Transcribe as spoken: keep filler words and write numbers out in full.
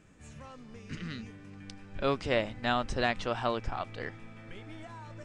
Okay, now to the actual helicopter.